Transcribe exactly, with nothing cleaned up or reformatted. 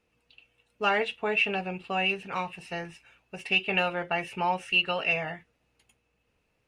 Large portion of employees and offices was taken over by Small Seagull Air.